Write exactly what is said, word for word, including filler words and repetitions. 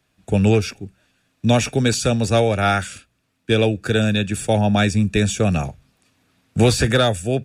conosco, nós começamos a orar pela Ucrânia de forma mais intencional. Você gravou